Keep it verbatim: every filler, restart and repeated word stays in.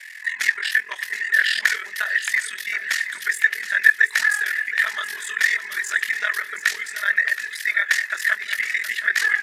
Mir bestimmt noch in der Schule und da erzählst du jedem, du bist im Internet der Coolste. Wie kann man nur so leben mit seinen Kinderrap-Impulsen? Eine Adlibs, Digga, das kann ich wirklich nicht mehr dulden.